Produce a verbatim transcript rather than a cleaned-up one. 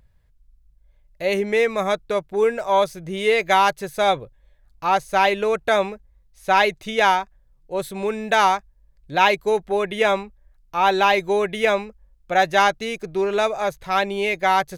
एहिमे महत्वपूर्ण औषधीय गाछसब आ साइलोटम, साइथिया, ओस्मुण्डा, लाइकोपोडियम आ लाइगोडियम प्रजातिक दुर्लभ स्थानीय गाछ।